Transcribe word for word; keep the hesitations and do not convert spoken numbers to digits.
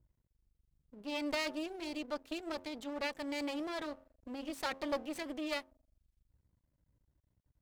गेंदै गी मेरी बक्खी मते जोरै कन्नै नेईं मारो। मिगी सट्ट लग्गी सकदी ऐ।